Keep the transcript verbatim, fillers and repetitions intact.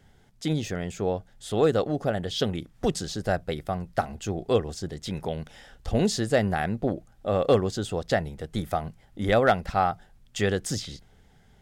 经济学人说，所谓的乌克兰的胜利不只是在北方挡住俄罗斯的进攻，同时在南部呃俄罗斯所占领的地方也要让他觉得自己